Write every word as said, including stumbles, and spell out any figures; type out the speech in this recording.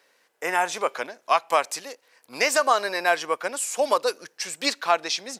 Enerji Bakanı, AK Partili, ne zamanın Enerji Bakanı? Soma'da üç yüz bir kardeşimiz